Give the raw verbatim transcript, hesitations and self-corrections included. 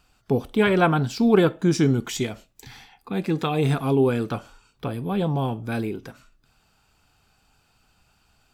pohtia elämän suuria kysymyksiä kaikilta aihealueilta taivaan ja maan väliltä.